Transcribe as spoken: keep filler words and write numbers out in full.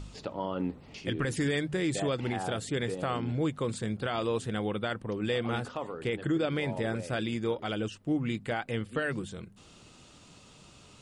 El presidente y su administración están muy concentrados en abordar problemas que crudamente han salido a la luz pública en Ferguson.